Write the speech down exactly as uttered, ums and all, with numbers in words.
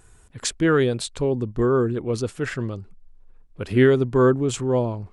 Experience told the bird it was a fisherman, but here the bird was wrong.